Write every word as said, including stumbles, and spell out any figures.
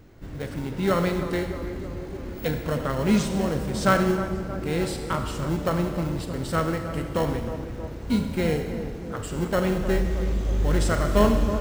Definitivamente, el protagonismo necesario que es absolutamente indispensable que tomen y que absolutamente, por esa razón,